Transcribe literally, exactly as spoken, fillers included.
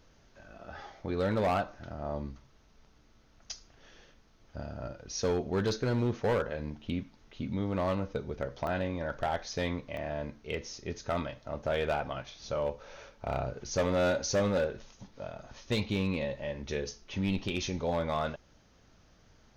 uh, we learned a lot. Um, uh, so we're just going to move forward and keep keep moving on with it, with our planning and our practicing, and it's it's coming. I'll tell you that much. So uh, some of the some of the uh, thinking and, and just communication going on.